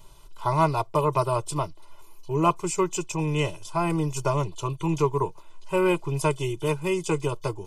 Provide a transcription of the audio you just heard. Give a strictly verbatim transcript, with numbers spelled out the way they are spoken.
강한 압박을 받아왔지만 올라프 숄츠 총리의 사회민주당은 전통적으로 해외 군사 개입에 회의적이었다고